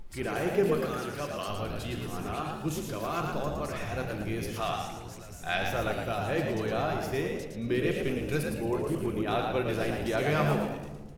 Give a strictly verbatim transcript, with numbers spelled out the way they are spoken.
किराए के मकान का बावर्ची खाना खुशगवार तौर पर हैरत अंगेज था। ऐसा लगता है गोया इसे मेरे पिंटरेस्ट बोर्ड की बुनियाद पर डिजाइन किया गया हो।